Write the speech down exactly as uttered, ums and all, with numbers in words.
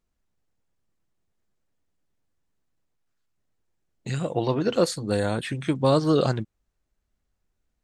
Ya olabilir aslında ya. Çünkü bazı hani